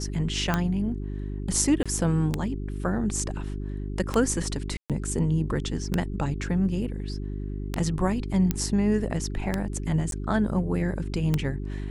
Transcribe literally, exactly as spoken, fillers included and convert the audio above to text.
and shining, a suit of some light, firm stuff, the closest of tunics and knee breeches met by trim gaiters, as bright and smooth as parrots and as unaware of danger